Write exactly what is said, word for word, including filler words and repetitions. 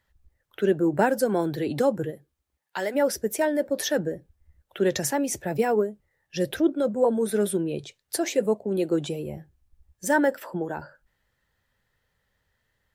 który był bardzo mądry i dobry, ale miał specjalne potrzeby, które czasami sprawiały, że trudno było mu zrozumieć, co się wokół niego dzieje. Zamek w chmurach.